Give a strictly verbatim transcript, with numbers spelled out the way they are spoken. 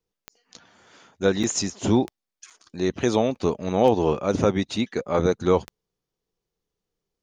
La liste ci-dessous les présente en ordre alphabétique avec leur